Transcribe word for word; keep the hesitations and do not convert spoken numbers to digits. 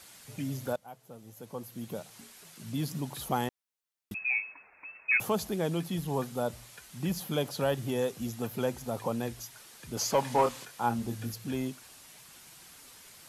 piece that acts as the second speaker. This looks fine. First thing I noticed was that this flex right here is the flex that connects the subboard and the display